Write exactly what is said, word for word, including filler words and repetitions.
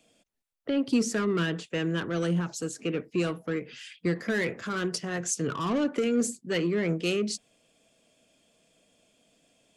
Thank you so much, Vim. That really helps us get a feel for your current context and all the things that you're engaged